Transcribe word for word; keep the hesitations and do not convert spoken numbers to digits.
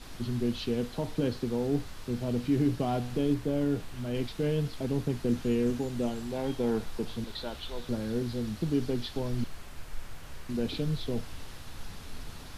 in good shape. Tough place to go. They've had a few bad days there, in my experience. I don't think they'll fear going down there. They're with some exceptional players and it'll be a big scoring condition, so